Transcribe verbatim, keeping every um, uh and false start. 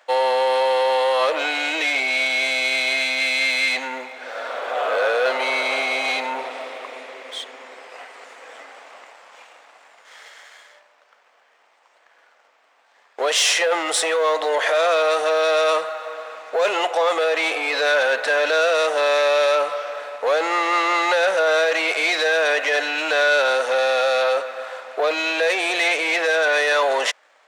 والشمس وضحاها والقمر إذا تلاها والنهار إذا جلاها والليل إذا يغشاها